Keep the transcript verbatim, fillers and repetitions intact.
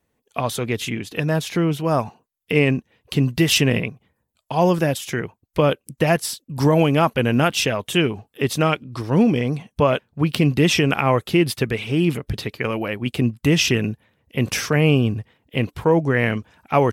also gets used. And that's true as well. And conditioning, all of that's true. But that's growing up in a nutshell, too. It's not grooming, but we condition our kids to behave a particular way. We condition and train and program our